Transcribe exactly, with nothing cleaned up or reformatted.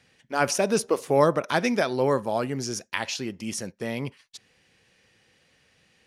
Now, I've said this before, but I think that lower volumes is actually a decent thing.